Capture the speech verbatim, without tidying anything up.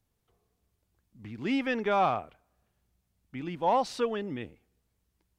Believe in God. Believe also in me.